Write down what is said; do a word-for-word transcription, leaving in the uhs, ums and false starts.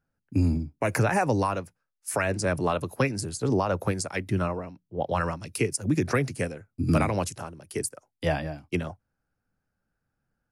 Mm. Right? Because I have a lot of friends, I have a lot of acquaintances. There's a lot of acquaintances I do not around, want around my kids. Like we could drink together, mm-hmm. but I don't want you talking to my kids though. Yeah, yeah. You know?